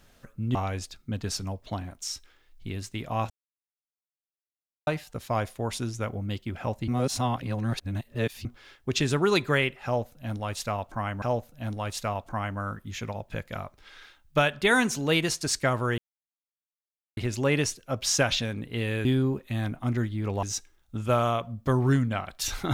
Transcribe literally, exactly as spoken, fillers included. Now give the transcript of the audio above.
Newized medicinal plants. He is the author of Life, the Five Forces That Will Make You Healthy, which is a really great health and lifestyle primer. Health and lifestyle primer you should all pick up. But Darren's latest discovery, his latest obsession is new and underutilized the baru nut.